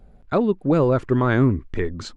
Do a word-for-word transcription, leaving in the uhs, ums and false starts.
I'll look well after my own pigs.